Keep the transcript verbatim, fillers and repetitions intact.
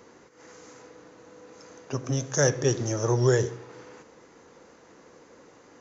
тупника опять не врубай